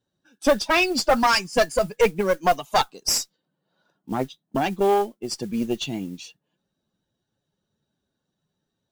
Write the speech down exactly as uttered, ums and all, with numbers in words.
to change the mindsets of ignorant motherfuckers. My, my goal is to be the change.